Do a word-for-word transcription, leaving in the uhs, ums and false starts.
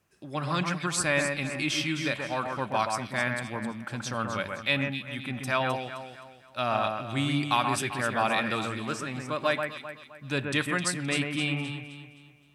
one hundred percent an issue that hardcore boxing fans were concerned with. And you can tell uh, we obviously care about it, and those of you listening, but like the difference making